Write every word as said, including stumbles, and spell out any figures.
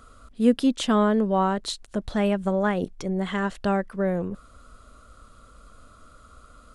Yuki-chan watched the play of the light in the half-dark room.